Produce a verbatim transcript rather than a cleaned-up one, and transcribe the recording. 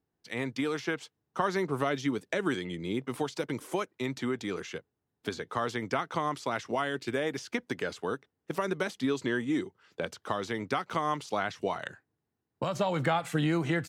and dealerships, CarZing provides you with everything you need before stepping foot into a dealership. Visit carzing.com slash wire today to skip the guesswork and find the best deals near you. That's carzing.com slash wire. Well, that's all we've got for you here